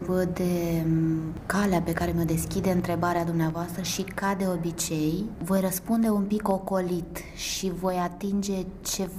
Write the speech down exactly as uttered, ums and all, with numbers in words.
Văd calea pe care mă deschide întrebarea dumneavoastră și, ca de obicei, voi răspunde un pic ocolit și voi atinge ceva